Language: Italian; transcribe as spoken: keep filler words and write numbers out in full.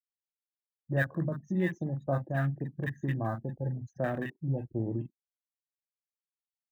Le acrobazie sono state anche pre-filmate per mostrare gli attori.